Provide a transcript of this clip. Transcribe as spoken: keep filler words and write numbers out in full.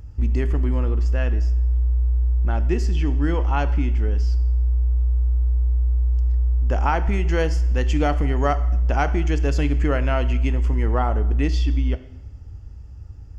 be different, but we want to go to status. Now this is your real I P address. The I P address that you got from your the I P address that's on your computer right now, you're getting from your router, but this should be your